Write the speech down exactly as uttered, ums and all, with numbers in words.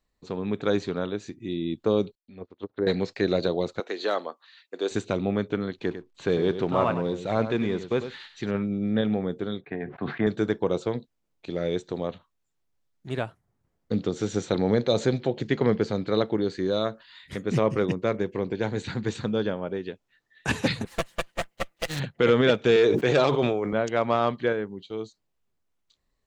somos muy tradicionales y, y todos nosotros creemos que la ayahuasca te llama. Entonces está el momento en el que se debe Ah, tomar, no bueno, es antes ni después, sino en el momento en el que tú sientes de corazón que la debes tomar. mira. Entonces, hasta el momento, hace un poquitico me empezó a entrar la curiosidad, empezaba a preguntar, de pronto ya me está empezando a llamar ella. Pero mira, te, te he dado como una gama amplia de muchos